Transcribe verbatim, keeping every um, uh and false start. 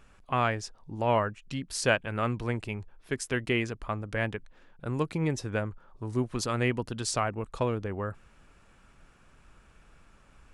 Eyes, large, deep-set, and unblinking, fixed their gaze upon the bandit, and looking into them, Leloup was unable to decide what color they were.